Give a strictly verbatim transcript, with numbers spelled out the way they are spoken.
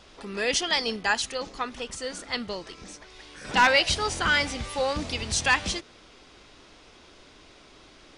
commercial and industrial complexes and buildings. Directional signs inform, give instructions